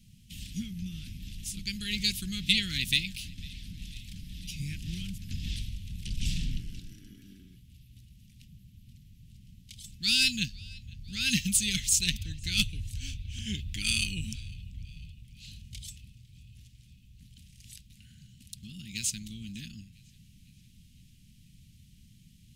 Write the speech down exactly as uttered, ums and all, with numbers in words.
It's looking pretty good from up here, I think. Can't run. Run! Run, N C R Sniper, go! Go! Well, I guess I'm going down.